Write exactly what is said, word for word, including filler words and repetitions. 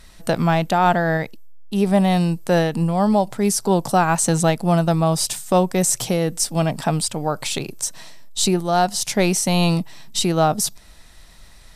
that my daughter, even in the normal preschool class, is like one of the most focused kids when it comes to worksheets. She loves tracing. She loves